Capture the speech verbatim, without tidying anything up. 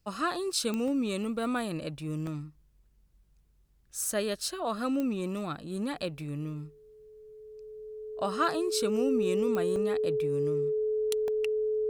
Ɔha nkyɛmu mmienu bɛma yɛn aduonum. Sɛ yɛkyɛ ɔha mu mmienu a yenya aduonum. Ɔha nkyɛmu mmienu ma yenya aduonum.